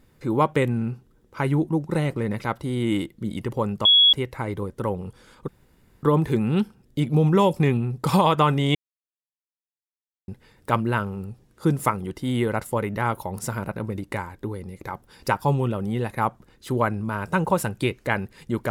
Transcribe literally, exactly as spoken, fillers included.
ถือว่าเป็นพายุลูกแรกเลยนะครับที่มีอิทธิพลต่อประเทศไทยโดยตรงรวมถึงอีกมุมโลกหนึ่งก็ตอนนี้กำลังขึ้นฝั่งอยู่ที่รัฐฟลอริดาของสหรัฐอเมริกาด้วยนะครับจากข้อมูลเหล่านี้แหละครับชวนมาตั้งข้อสังเกตกันอยู่กับ